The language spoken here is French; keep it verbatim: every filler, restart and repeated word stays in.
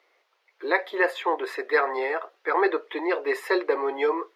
L'alkylation de ces dernières permet d'obtenir des sels d'ammonium